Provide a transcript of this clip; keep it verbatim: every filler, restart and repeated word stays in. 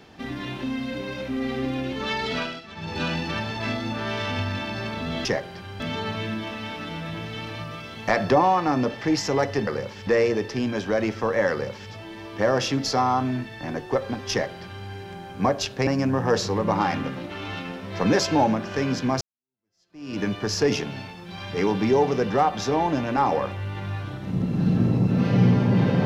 Checked. At dawn on the pre-selected airlift day, the team is ready for airlift. Parachutes on and equipment checked. Much planning and rehearsal are behind them. From this moment, things must move with speed and precision. They will be over the drop zone in an hour.